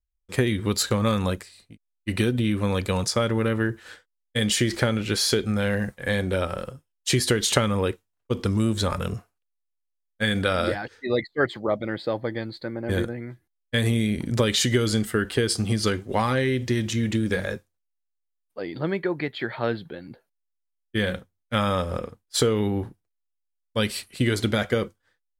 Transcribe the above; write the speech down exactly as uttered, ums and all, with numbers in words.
hey, what's going on? Like, you good? Do you want to like go inside or whatever? And she's kind of just sitting there, and uh, she starts trying to like put the moves on him. And uh, yeah, she like starts rubbing herself against him and everything. Yeah. And he like she goes in for a kiss, and he's like, "Why did you do that?" Like, let me go get your husband. Yeah. Uh, so like he goes to back up,